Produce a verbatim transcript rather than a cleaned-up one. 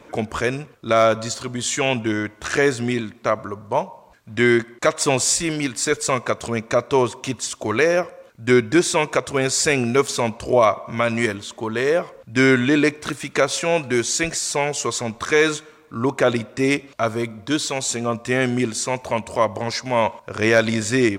comprennent la distribution de treize mille tables bancs, de quatre cent six mille sept cent quatre-vingt-quatorze kits scolaires, de deux cent quatre-vingt-cinq mille neuf cent trois manuels scolaires, de l'électrification de cinq cent soixante-treize localités avec deux cent cinquante et un mille cent trente-trois branchements réalisés